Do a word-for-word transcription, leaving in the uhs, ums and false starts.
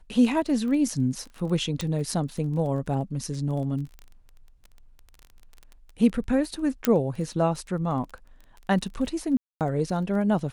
He had his reasons for wishing to know something more about Missus Norman. He proposed to withdraw his last remark, and to put his inquiries under another